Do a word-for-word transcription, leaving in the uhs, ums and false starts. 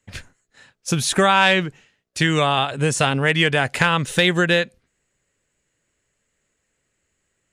Subscribe to uh, this on radio dot com. Favorite it.